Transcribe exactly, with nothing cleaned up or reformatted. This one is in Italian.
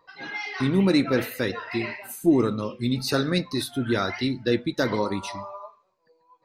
I numeri perfetti furono inizialmente studiati dai pitagorici.